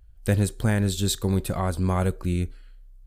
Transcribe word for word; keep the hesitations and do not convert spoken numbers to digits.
then his plan is just going to osmotically